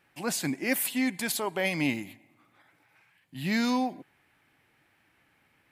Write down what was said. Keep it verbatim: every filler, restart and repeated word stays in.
Listen, if you disobey me, you